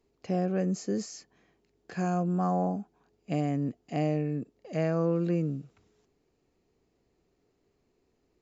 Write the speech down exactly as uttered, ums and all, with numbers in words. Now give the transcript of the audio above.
Terrence Carma and Allean